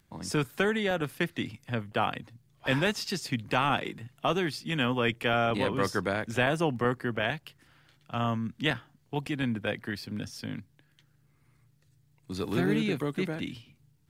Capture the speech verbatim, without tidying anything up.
So thirty out of fifty have died. Wow. And that's just who died. Others, you know, like uh, yeah, what broke was her back. Zazzle broke her back. Um, yeah, we'll get into that gruesomeness soon. Was it Lulu that broke her back?